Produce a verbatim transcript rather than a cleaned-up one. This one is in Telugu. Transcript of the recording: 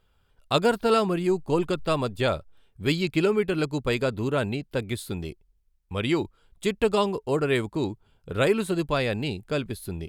అగర్తలా మరియు కోల్కతా మధ్య వెయ్యి కిలోమీటర్లకు పైగా దూరాన్ని తగ్గిస్తుంది మరియు చిట్టగాంగ్ ఓడరేవుకు రైలు సదుపాయాన్ని కల్పిస్తుంది.